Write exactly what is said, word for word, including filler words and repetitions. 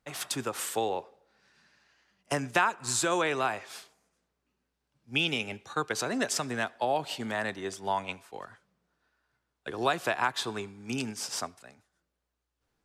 life to the full. And that Zoe life, meaning and purpose, I think that's something that all humanity is longing for. Like a life that actually means something.